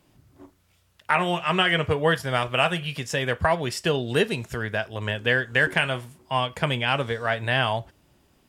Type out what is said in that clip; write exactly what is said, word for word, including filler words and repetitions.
I don't. I'm not going to put words in their mouth, but I think you could say they're probably still living through that lament. They're they're kind of uh, coming out of it right now.